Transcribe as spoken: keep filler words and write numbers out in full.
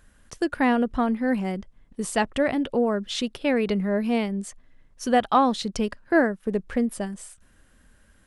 to the crown upon her head, the scepter and orb she carried in her hands, so that all should take her for the princess.